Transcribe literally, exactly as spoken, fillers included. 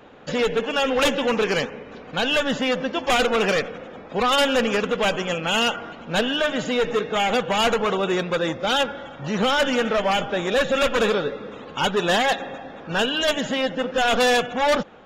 விஷயத்துக்கு நான் உழைத்துக் கொண்டிருக்கிறேன், நல்ல விஷயத்துக்கு பாடுபடுகிறேன். குர்ஆன்ல நீங்க எடுத்து பார்த்தீங்கன்னா நல்ல விஷயத்திற்காக பாடுபடுவது என்பதைத்தான் ஜிஹாது என்ற வார்த்தையிலே சொல்லப்படுகிறது. அதுல நல்ல விஷயத்திற்காக போர்